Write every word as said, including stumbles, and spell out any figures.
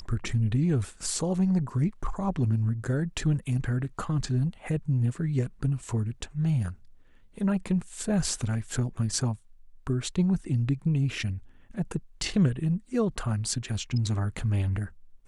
opportunity of solving the great problem in regard to an Antarctic continent had never yet been afforded to man, and I confess that I felt myself bursting with indignation at the timid and ill-timed suggestions of our commander.